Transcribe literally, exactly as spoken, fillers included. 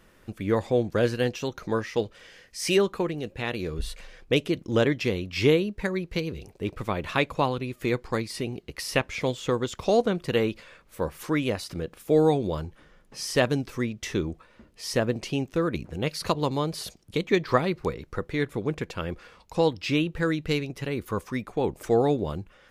For your home, residential, commercial, seal coating and patios, make it letter J, J. Perry Paving. They provide high quality, fair pricing, exceptional service. Call them today for a free estimate, four oh one, seven three two, one seven three oh. The next couple of months, get your driveway prepared for wintertime. Call J. Perry Paving today for a free quote, four oh one,